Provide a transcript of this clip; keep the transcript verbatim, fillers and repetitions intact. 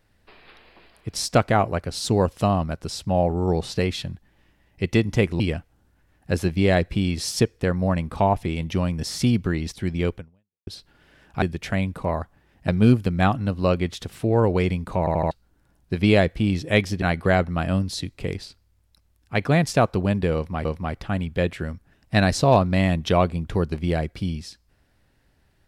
It stuck out like a sore thumb at the small rural station. It didn't take Leah, as the V I Ps sipped their morning coffee, enjoying the sea breeze through the open windows. I did the train car and moved the mountain of luggage to four awaiting cars. The V I Ps exited and I grabbed my own suitcase. I glanced out the window of my of my tiny bedroom, and I saw a man jogging toward the V I Ps.